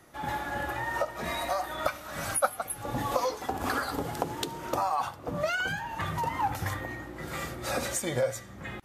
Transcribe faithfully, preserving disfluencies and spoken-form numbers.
See you guys.